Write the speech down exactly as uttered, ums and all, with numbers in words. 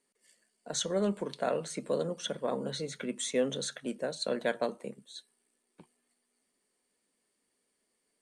A sobre del portal s'hi poden observar unes inscripcions escrites al llarg del temps.